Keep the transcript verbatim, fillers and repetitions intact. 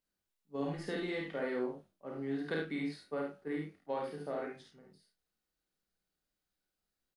vermicelli a trio, or musical piece for three voices or instruments.